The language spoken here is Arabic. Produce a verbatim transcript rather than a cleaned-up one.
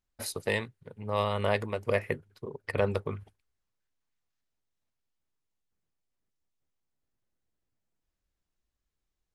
نفسه، فاهم ان هو انا اجمد واحد والكلام ده كله.